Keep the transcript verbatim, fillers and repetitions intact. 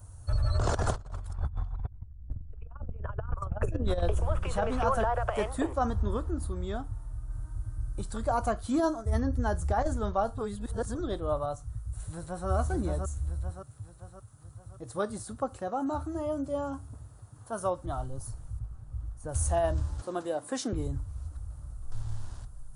Jetzt. Ich habe ihn attackiert. Der Typ war mit dem Rücken zu mir. Ich drücke attackieren und er nimmt ihn als Geisel und wartet, bis ich das Simrät oder was? Was, was war das denn jetzt? Jetzt wollte ich es super clever machen, ey, und der versaut mir alles. Dieser Sam. Soll mal wieder fischen gehen?